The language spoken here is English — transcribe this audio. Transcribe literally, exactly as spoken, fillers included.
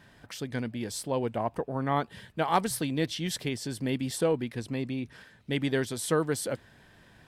actually going to be a slow adopter or not. Now, obviously, niche use cases maybe so, because maybe maybe there's a service of